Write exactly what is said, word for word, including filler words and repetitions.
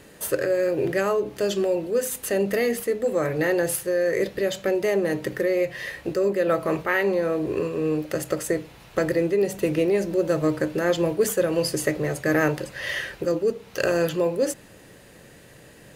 Gal tas žmogus centre jisai buvo, ar ne, nes ir prieš pandemiją tikrai daugelio kompanijų tas toksai pagrindinis teiginys būdavo, kad na, žmogus yra mūsų sėkmės garantas. Galbūt žmogus